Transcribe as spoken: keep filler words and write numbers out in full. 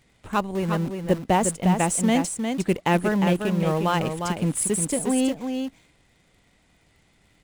probably, probably the, the best, the best investment, investment you could ever, you could make, ever in make in your life, life to consistently, to consistently